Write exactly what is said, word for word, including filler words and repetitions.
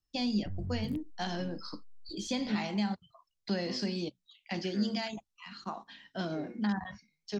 天也不会呃仙台那样，对，所以感觉应该也还好。呃，那就